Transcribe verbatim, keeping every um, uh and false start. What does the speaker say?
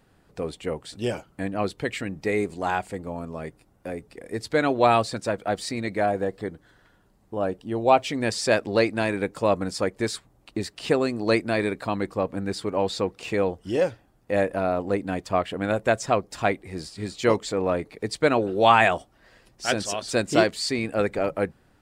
those jokes. Yeah. And I was picturing Dave laughing, going like, like it's been a while since I've I've seen a guy that could, like, you're watching this set late night at a club, and it's like, this is killing late night at a comedy club, and this would also kill. Yeah. At uh, late night talk show. I mean, that that's how tight his his jokes are. Like, it's been a while since awesome. since he, I've seen a, like a, a